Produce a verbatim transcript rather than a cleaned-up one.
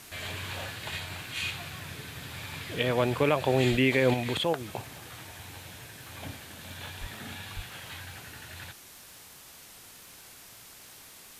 Ewan ko lang kung hindi kayo busog.